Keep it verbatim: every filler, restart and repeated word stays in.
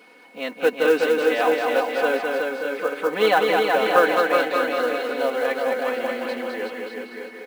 and put those in the alphabet. So, so, so for, for me, I think Purdy's Purdy's is another excellent way to use it.